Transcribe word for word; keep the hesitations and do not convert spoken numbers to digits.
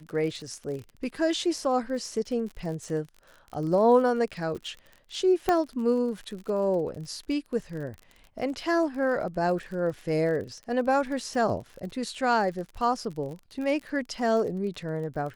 graciously. Because she saw her sitting pensive, alone on the couch, she felt moved to go and speak with her, and tell her about her affairs and about herself, and to strive, if possible, to make her tell in return about